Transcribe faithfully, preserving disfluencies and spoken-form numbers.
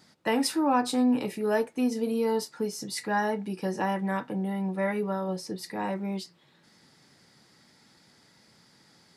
Thanks for watching. If you like these videos, please subscribe because I have not been doing very well with subscribers.